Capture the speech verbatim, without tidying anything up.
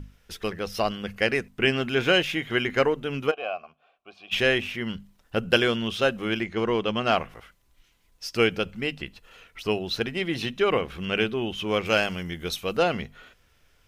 несколько санных карет, принадлежащих великородным дворянам, посещающим отдаленную усадьбу великого рода монархов. Стоит отметить, что среди визитеров, наряду с уважаемыми господами,